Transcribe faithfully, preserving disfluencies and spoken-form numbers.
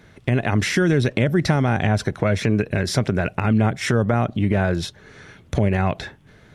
And I'm sure there's a, every time I ask a question, uh, something that I'm not sure about, you guys point out